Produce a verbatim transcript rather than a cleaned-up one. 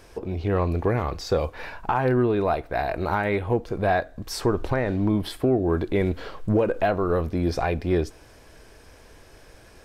here on the ground. So I really like that, and I hope that that sort of plan moves forward in whatever of these ideas